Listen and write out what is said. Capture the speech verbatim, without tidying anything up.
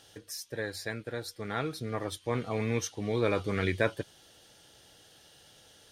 Aquests tres centres tonals no respon a un ús comú de la tonalitat trilobada.